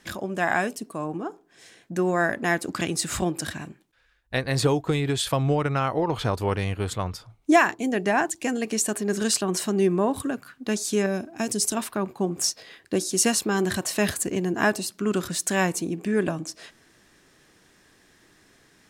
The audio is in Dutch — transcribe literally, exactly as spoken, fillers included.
om daaruit te komen door naar het Oekraïnse front te gaan. En, en zo kun je dus van moordenaar oorlogsheld worden in Rusland? Ja, inderdaad. Kennelijk is dat in het Rusland van nu mogelijk. Dat je uit een strafkamp komt, dat je zes maanden gaat vechten in een uiterst bloedige strijd in je buurland.